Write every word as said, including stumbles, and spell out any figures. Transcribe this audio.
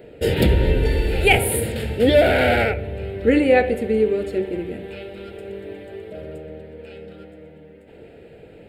Yes! Yeah! Really happy to be a world champion again.